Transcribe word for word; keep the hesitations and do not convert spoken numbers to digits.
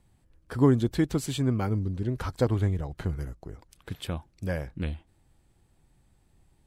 그걸 이제 트위터 쓰시는 많은 분들은 각자 도생이라고 표현을 했고요. 그렇죠. 네. 네.